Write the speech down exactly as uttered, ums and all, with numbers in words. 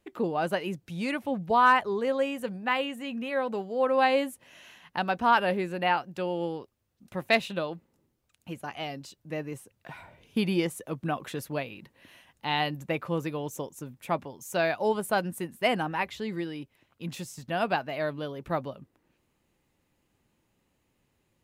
Cool. I was like, these beautiful white lilies, amazing, near all the waterways. And my partner, who's an outdoor professional, he's like, and they're this hideous, obnoxious weed, and they're causing all sorts of troubles. So all of a sudden, since then, I'm actually really interested to know about the arum lily problem.